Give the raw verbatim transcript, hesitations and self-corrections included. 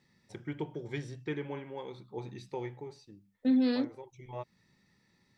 C'est plutôt pour visiter les monuments his historiques aussi. Par Mmh mh. exemple, tu m'as